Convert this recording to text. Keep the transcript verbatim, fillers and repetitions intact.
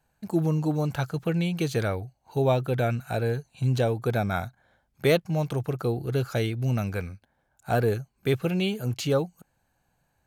गुबुन-गुबुन थाखोफोरनि गेजेराव, हौवा गोदान आरो हिन्जाव गोदाना वेद मन्त्रफोरखौ रोखायै बुंनांगोन आरो बेफोरनि ओंथियाव